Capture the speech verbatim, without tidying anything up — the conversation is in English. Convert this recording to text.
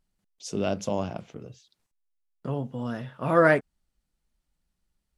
So that's all I have for this. Oh boy. All right.